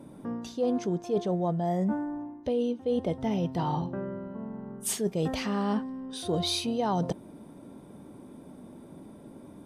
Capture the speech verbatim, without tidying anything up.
天主借着我们卑微的代祷，赐给他所需要的。